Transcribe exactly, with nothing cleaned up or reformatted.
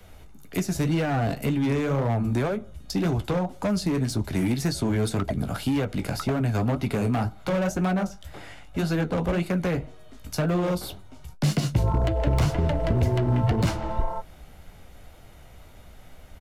Ese sería el video de hoy. Si les gustó, consideren suscribirse. Subió sobre tecnología, aplicaciones, domótica y demás todas las semanas. Y eso sería todo por hoy, gente. Saludos.